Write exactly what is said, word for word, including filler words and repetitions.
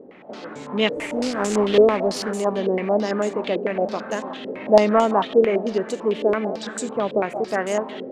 Merci, on est là, on va se souvenir de Naïma. Naïma était quelqu'un d'important. Naïma a marqué la vie de toutes les femmes, tous ceux qui ont passé par elle.